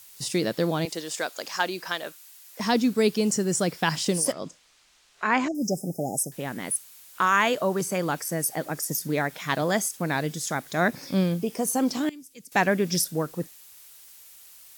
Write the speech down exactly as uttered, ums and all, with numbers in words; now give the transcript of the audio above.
the street that they're wanting to disrupt? Like, how do you kind of, how do you break into this like fashion so, world? I have a different philosophy on this. I always say Luxus, at Luxus, we are a catalyst. We're not a disruptor mm. because sometimes it's better to just work with